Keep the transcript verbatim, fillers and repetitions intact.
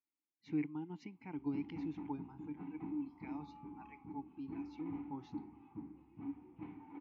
Su hermano se encargó de que sus poemas fueran republicados en una recopilación póstuma.